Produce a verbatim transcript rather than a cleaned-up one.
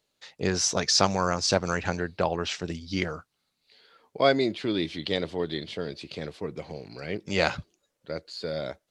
is like somewhere around seven or eight hundred dollars for the year. Well, I mean, truly, if you can't afford the insurance, you can't afford the home, right? Yeah. That's uh